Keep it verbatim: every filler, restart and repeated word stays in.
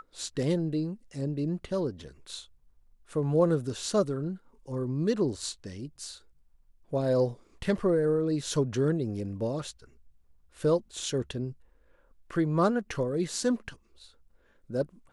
standing, and intelligence from one of the southern or middle states, while temporarily sojourning in Boston, felt certain premonitory symptoms that